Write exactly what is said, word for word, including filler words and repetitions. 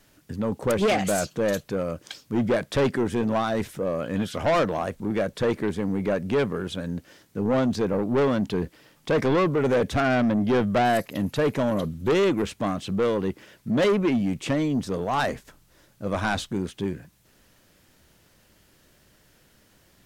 There's no question yes. about that. Uh, we've got takers in life, uh, and it's a hard life. We've got takers and we got givers, and the ones that are willing to take a little bit of their time and give back and take on a big responsibility. Maybe you change the life of a high school student.